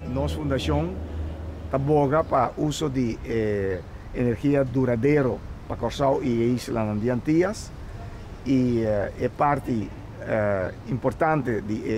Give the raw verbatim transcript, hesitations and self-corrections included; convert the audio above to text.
Nossa fundação aboga para o uso de eh, energia duradoura para Corsau e Isla Andiantias e eh, é parte eh, importante de